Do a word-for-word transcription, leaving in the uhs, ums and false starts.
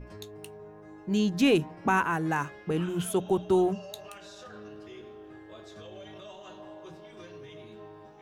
Niger pa ààlà pẹ̀lú Sokoto.